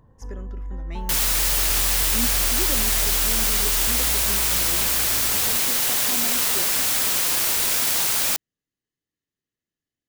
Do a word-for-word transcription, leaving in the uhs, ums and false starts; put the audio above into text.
respirando profundamente. Inspira muito profundo e expira profundo também, até que você faça uma respiração.